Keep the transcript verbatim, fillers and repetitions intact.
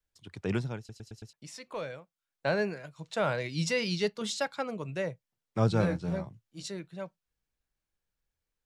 좋겠다 이런 생각을 했었어요. 있을 거예요. 나는 걱정 안 해. 이제 이제 또 시작하는 건데. 맞아요, 그냥, 맞아요. 그냥 이제 그냥